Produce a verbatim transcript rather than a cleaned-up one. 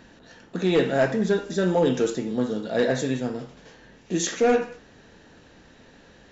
Okay, yeah, I think this one this one more interesting more interesting I ask you this one ah describe